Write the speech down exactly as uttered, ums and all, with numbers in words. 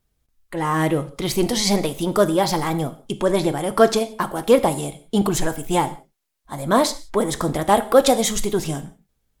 Claro, trescientos sesenta y cinco días al año y puedes llevar el coche a cualquier taller, incluso el oficial. Además, puedes contratar coche de sustitución.